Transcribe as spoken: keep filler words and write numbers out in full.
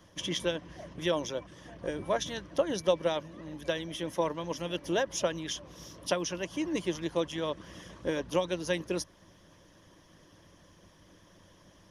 ściśle wiąże. Właśnie to jest dobra, wydaje mi się, forma, może nawet lepsza niż cały szereg innych, jeżeli chodzi o drogę do zainteresowania.